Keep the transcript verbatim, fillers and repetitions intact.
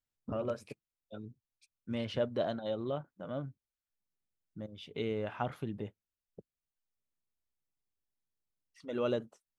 خلاص تمام. ماشي ابدا انا، يلا تمام. ماشي، إيه حرف الب؟ اسم الولد.